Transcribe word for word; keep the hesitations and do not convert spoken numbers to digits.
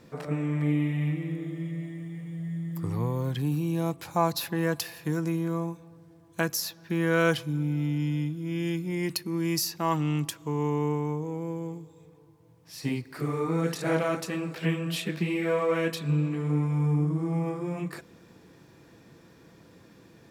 Gloria Patri et Filio et Spiritui Sancto, sicut erat in principio et nunc